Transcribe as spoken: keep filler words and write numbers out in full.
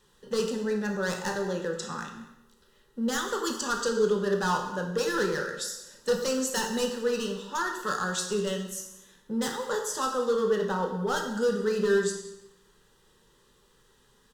they can remember it at a later time. Now that we've talked a little bit about the barriers, the things that make reading hard for our students, now let's talk a little bit about what good readers